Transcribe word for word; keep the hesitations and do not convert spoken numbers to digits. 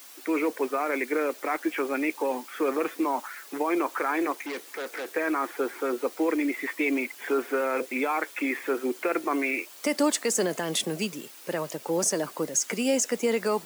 to že opozarjali, gre praktično za neko svojevrstno vojno krajino, ki je prepletena s, s zapornimi sistemi, s, z jarki, s, z utrdbami. Te točke se natančno vidi, prav tako se lahko razkrije, iz katerega